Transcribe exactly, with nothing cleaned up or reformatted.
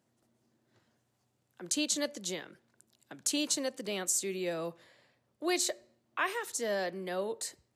I'm teaching at the gym. I'm teaching at the dance studio, which I have to note